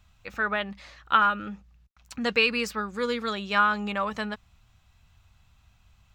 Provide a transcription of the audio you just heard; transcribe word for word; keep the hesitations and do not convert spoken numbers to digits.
for when um, the babies were really, really young, you know, within the